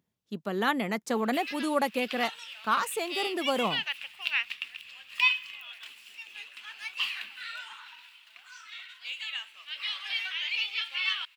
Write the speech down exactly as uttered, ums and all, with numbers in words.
இப்பல்லாம் நினைச்ச உடனே புது உடை கேக்குற, காசு எங்க இருந்து வரும்?